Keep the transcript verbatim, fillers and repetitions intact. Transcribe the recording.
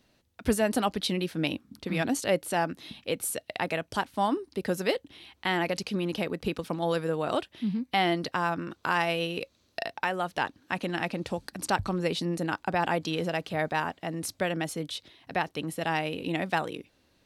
presents an opportunity for me, to be mm. honest. It's um, it's I get a platform because of it, and I get to communicate with people from all over the world, mm-hmm. and um, I I love that. I can I can talk and start conversations and about ideas that I care about and spread a message about things that I you know value.